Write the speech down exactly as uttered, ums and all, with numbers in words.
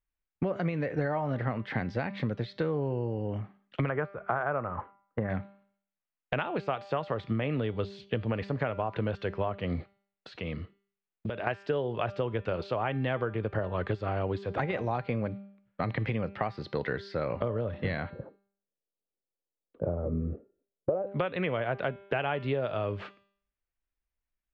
Well, I mean, they're all in a different transaction, but they're still... I mean, I guess, I, I don't know. Yeah. And I always thought Salesforce mainly was implementing some kind of optimistic locking scheme. But I still I still get those. So I never do the parallel because I always said that. I get locking when I'm competing with process builders, so... Oh, really? Yeah. Um, but, but anyway, I, I, that idea of